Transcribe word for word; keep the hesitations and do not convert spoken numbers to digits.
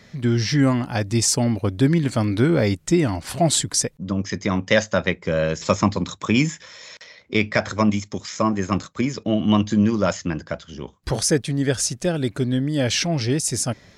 de juin à décembre deux mille vingt-deux a été un franc succès. Donc, c'était un test avec euh, soixante entreprises. Et quatre-vingt-dix pour cent des entreprises ont maintenu la semaine de quatre jours. Pour cet universitaire, l'économie a changé ces cinq